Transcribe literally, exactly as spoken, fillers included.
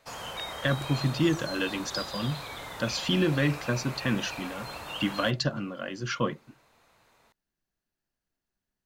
Er profitierte allerdings davon, dass viele Weltklasse-Tennisspieler die weite Anreise scheuten.